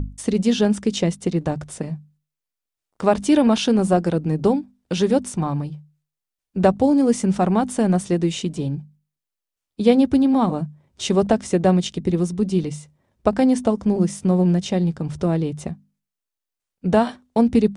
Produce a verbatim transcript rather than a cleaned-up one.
среди женской части редакции. Квартира, машина, загородный дом, живет с мамой. Дополнилась информация на следующий день. Я не понимала, чего так все дамочки перевозбудились, пока не столкнулась с новым начальником в туалете. Да, он перепутал.